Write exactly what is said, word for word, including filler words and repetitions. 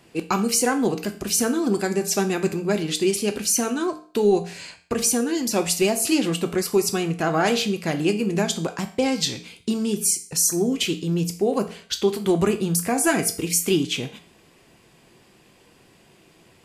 А мы все равно, вот как профессионалы, мы когда-то с вами об этом говорили, что если я профессионал, то в профессиональном сообществе я отслеживаю, что происходит с моими товарищами, коллегами, да, чтобы, опять же, иметь случай, иметь повод что-то доброе им сказать при встрече.